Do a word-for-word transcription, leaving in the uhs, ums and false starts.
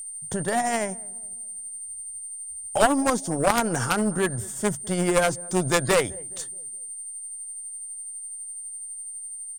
Today, almost one hundred fifty years to the date,